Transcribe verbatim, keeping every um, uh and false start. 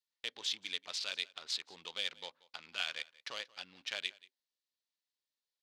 È possibile passare al secondo verbo, andare, cioè annunciare